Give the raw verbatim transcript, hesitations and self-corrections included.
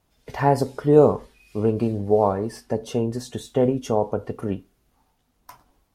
It has a clear, ringing voice that changes to steady chop at the tree.